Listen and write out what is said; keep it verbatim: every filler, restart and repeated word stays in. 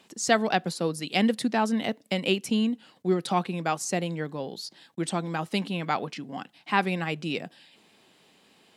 several episodes, the end of two thousand eighteen, we were talking about setting your goals. We were talking about thinking about what you want, having an idea.